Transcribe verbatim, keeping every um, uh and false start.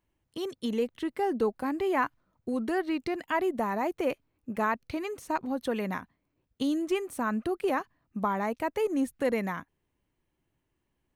ᱤᱧ ᱤᱞᱮᱠᱴᱨᱤᱠᱮᱞ ᱫᱳᱠᱟᱱ ᱨᱮᱭᱟᱜ ᱩᱫᱟᱹᱨ ᱨᱤᱴᱟᱨᱱ ᱟᱹᱨᱤ ᱫᱟᱨᱟᱭᱛᱮ ᱜᱟᱨᱰ ᱴᱷᱮᱱᱤᱧ ᱥᱟᱵ ᱦᱚᱪᱚ ᱞᱮᱱᱟ ᱾ ᱤᱧ ᱡᱮᱧ ᱥᱟᱱᱛᱚ ᱜᱮᱭᱟ ᱵᱟᱰᱟᱭ ᱠᱟᱛᱮᱭ ᱱᱤᱥᱛᱟᱹᱨ ᱮᱱᱟ ᱾